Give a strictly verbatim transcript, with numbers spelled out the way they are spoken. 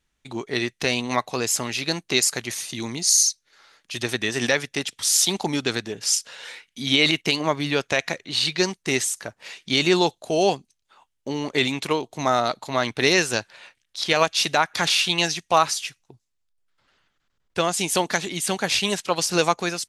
Ele tem uma coleção gigantesca de filmes, de D V Ds. Ele deve ter, tipo, cinco mil D V Ds. E ele tem uma biblioteca gigantesca. E ele locou um... Ele entrou com uma, com uma empresa que ela te dá caixinhas de plástico. Então, assim, são, caixa- e são caixinhas para você levar coisas